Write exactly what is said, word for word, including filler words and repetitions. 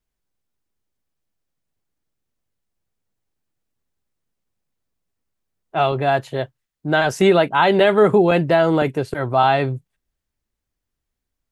Oh, gotcha. Now, see, like I never went down like the survive